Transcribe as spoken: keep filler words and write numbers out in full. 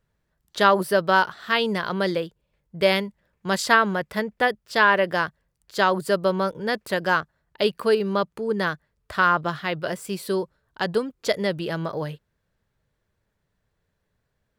ꯆꯥꯎꯖꯕ ꯍꯥꯏꯅ ꯑꯃ ꯂꯩ, ꯗꯦꯟ ꯃꯁꯥ ꯃꯊꯟꯇ ꯆꯥꯔꯒ ꯆꯥꯎꯖꯕꯃꯛ ꯅꯠꯇ꯭ꯔꯒ ꯑꯩꯈꯣꯏ ꯃꯄꯨꯅ ꯊꯥꯕ ꯍꯥꯏꯕ ꯑꯁꯤꯁꯨ ꯑꯗꯨꯝ ꯆꯠꯅꯕꯤ ꯑꯃ ꯑꯣꯏ꯫